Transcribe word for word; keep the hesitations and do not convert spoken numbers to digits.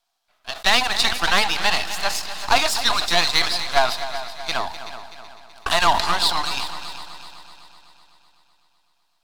And banging a chick for ninety minutes, that's, I guess if you're with Jenna Jameson, you have, you know, I know personally,